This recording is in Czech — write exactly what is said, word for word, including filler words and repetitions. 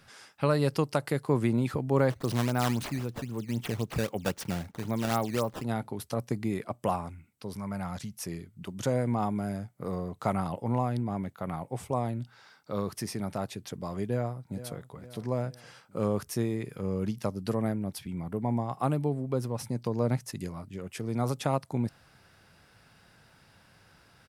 Hele, je to tak jako v jiných oborech, to znamená, musí začít od něčeho, co je obecné. To znamená udělat si nějakou strategii a plán. To znamená říci, dobře, máme uh, kanál online, máme kanál offline, uh, chci si natáčet třeba videa, něco yeah, jako je yeah, tohle, yeah. Uh, chci uh, lítat dronem nad svýma domama, anebo vůbec vlastně tohle nechci dělat. Že? Čili na začátku my